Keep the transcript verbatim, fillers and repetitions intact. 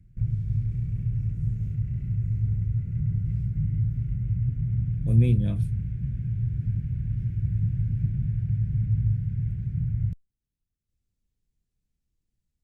Un niño.